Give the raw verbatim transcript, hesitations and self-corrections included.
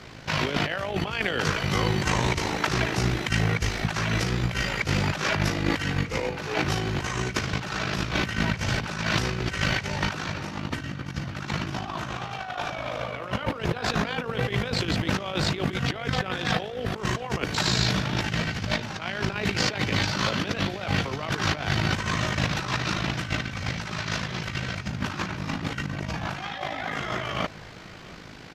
with Harold Miner. Remember, it doesn't matter if he misses because he'll be judged on his whole performance. Entire ninety seconds, a minute left for Robert Pack.